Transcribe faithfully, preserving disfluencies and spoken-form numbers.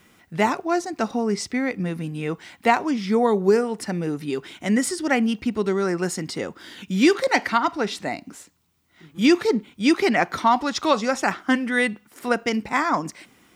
That wasn't the Holy Spirit moving you. That was your will to move you. And this is what I need people to really listen to. You can accomplish things. Mm-hmm. You can, you can accomplish goals. You lost a hundred flipping pounds.